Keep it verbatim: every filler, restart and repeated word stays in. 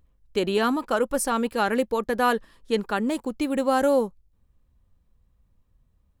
தெரியாம கருப்பசாமிக்கு அரளி போட்டதால் என் கண்ணை குத்தி விடுவாரோ?